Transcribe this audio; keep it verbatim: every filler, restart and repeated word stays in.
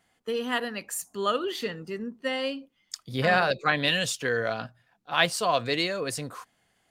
they had an explosion, didn't they? Yeah, um, the prime minister. Uh, I saw a video. It's incredible.